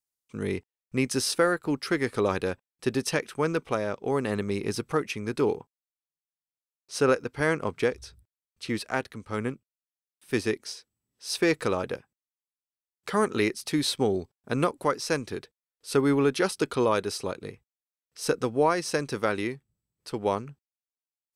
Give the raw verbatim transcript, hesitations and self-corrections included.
needs a spherical trigger collider to detect when the player or an enemy is approaching the door. Select the parent object, choose Add Component, Physics, Sphere Collider. Currently it's too small and not quite centered, so we will adjust the collider slightly. Set the Y center value to one,